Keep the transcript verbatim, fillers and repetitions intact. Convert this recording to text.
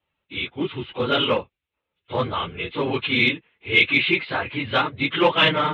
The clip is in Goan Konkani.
एकूच हुस्को जाल्लो, तो नामनेचो वकील हे केशीक सारकी जाप दितलो काय ना?